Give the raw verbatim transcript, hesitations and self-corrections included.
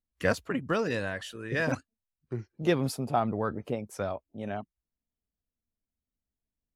Guess pretty brilliant, actually. Yeah. Give him some time to work the kinks out, you know?